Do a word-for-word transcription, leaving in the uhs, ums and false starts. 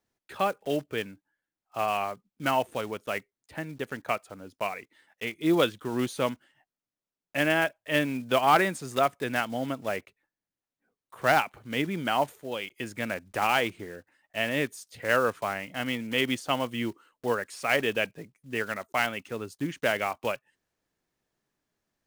cut open uh, Malfoy with like ten different cuts on his body. It, it was gruesome. And at, and the audience is left in that moment like, crap, maybe Malfoy is going to die here. And it's terrifying. I mean, maybe some of you were excited that they, they're going to finally kill this douchebag off, but